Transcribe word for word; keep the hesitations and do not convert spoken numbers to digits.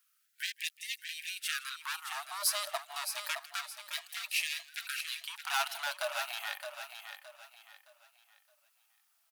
TV channel पर लोगों से अपनी निकटतम अध्यक्ष करने की प्रार्थना कर रहे हैं।